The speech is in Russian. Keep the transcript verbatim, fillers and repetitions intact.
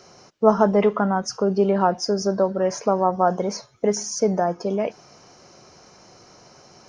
Благодарю канадскую делегацию за добрые слова в адрес Председателя.